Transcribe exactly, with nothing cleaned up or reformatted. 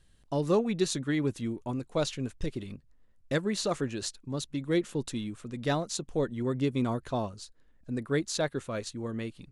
Although we disagree with you on the question of picketing, every suffragist must be grateful to you for the gallant support you are giving our cause and the great sacrifice you are making.